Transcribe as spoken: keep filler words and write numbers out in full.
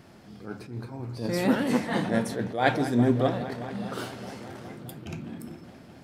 Our team colors. That's right. That's right. Black is the new black.